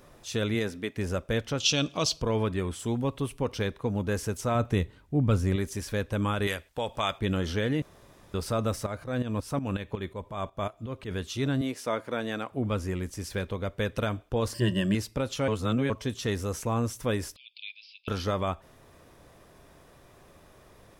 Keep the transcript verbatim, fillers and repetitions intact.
će lijes biti zapečaćen, a sprovod je u subotu s početkom u deset sati u Bazilici Svete Marije. Po papinoj želji, do sada sahranjeno samo nekoliko papa, dok je većina njih sahranjena u Bazilici Svetoga Petra. Posljednjem ispraćaju oznanuju očiće izaslanstva iz država.